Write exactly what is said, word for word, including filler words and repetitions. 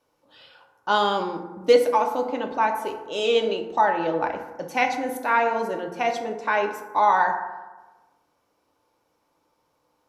Um, this also can apply to any part of your life. Attachment styles and attachment types are